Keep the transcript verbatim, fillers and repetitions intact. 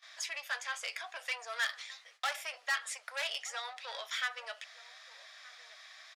That's really fantastic. A couple of things on that. I think that's a great example of having a